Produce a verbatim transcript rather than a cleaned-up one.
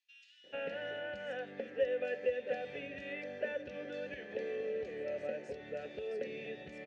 Você vai tentar fingir que tá tudo de boa, vai mostrar sorriso.